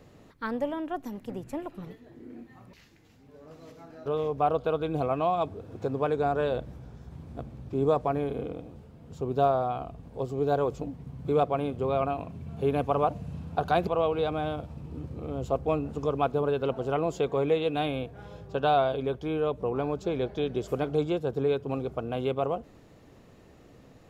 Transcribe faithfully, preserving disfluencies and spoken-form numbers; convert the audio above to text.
आंदोलन धमकी देछन लोकमाने बारह तेरह दिन हेलान केन्दुपाली गाँव में पीवा पानी सुविधा असुविधा अच्छू पीवा पानी जोगाण हो ना पार्बार आर कहीं पार्बा बोली आम सरपंच मध्यम जो पचरालु से कहले जे नाई सेटा इलेक्ट्रिक प्रोब्लेम अच्छे इलेक्ट्रिक डिस्कनेक्ट हो तुम पानी नहीं जाई पार्बार।